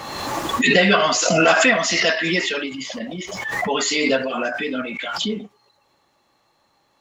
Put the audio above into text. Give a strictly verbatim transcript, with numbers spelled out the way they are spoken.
D'ailleurs, on, on l'a fait, on s'est appuyé sur les islamistes pour essayer d'avoir la paix dans les quartiers.